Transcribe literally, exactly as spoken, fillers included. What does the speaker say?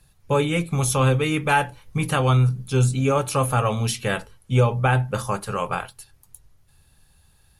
با یک مصاحبهی بد میتوان جزئیات را فراموش کرد یا بد به خاطر آورد.